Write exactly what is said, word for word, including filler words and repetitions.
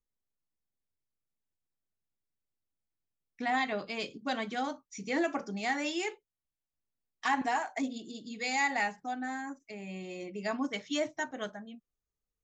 Claro, eh, bueno, yo, si tienes la oportunidad de ir, anda y, y, y vea las zonas, eh, digamos, de fiesta, pero también